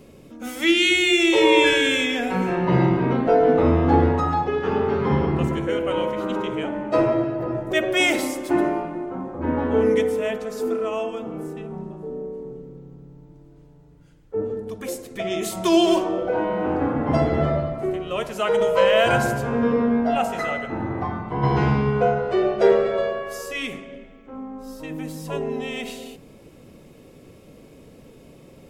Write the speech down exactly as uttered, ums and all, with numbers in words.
Wir! Das gehört beiläufig nicht hierher. Wer bist du? Ungezähltes Frauenzimmer. Du bist, bist du? Die Leute sagen, du wärst. Lass sie sagen. Sie, sie wissen nicht.